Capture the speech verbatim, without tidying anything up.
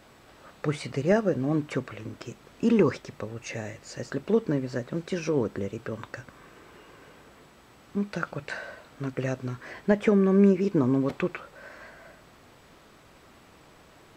Пусть и дырявый, но он тепленький. И легкий получается. Если плотно вязать, он тяжелый для ребенка. Вот так вот наглядно. На темном не видно, но вот тут